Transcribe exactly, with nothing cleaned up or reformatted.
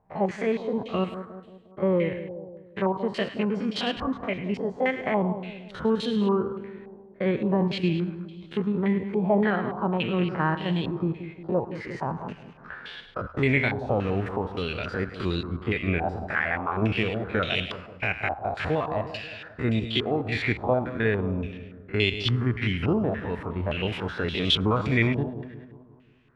pulsation of øh, lov til, man kan sige, trepunktsplan i sig selv er en trussel mod øh, Ivanishvili, fordi man, det handler om at komme af med oligarkerne i det georgiske samfund. Og denne gang får lovforslaget altså ikke gået igennem, altså der er mange georgier, der tror, at den georgiske drøm, øh, de vil blive ved med at få det her lovforslag, som du også nævnte.